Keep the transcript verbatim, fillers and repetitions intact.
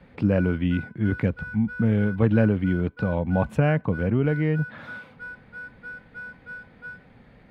lelövi őket, vagy lelövi őt a macák, a verőlegény,